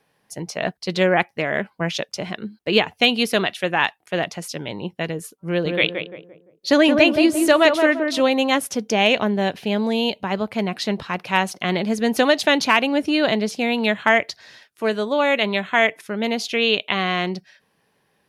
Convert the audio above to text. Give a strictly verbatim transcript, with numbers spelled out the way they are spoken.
and to to direct their worship to him. But yeah, thank you so much for that, for that testimony. That is really, really great. great, great, great. Shalene, thank, thank you so much so much for joining us today on the Family Bible Connection podcast. And it has been so much fun chatting with you and just hearing your heart for the Lord and your heart for ministry. And